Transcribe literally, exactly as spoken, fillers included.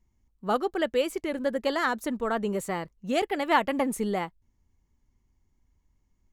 வகுப்புல பேசிட்டு இருந்ததுக்கெல்லாம் ஆப்சென்ட் போடாதீங்க சார். ஏற்கனவே அட்டெண்டன்ஸ் இல்ல.